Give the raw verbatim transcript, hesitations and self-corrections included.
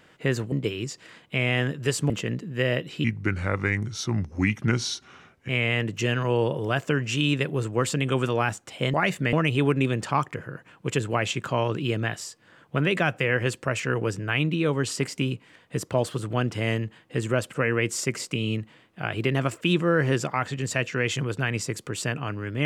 his days, and this mentioned that he'd been having some weakness and general lethargy that was worsening over the last ten. Wife morning, he wouldn't even talk to her, which is why she called E M S. When they got there, his pressure was ninety over sixty, his pulse was one ten, his respiratory rate sixteen. Uh, he didn't have a fever, his oxygen saturation was ninety-six percent on room air.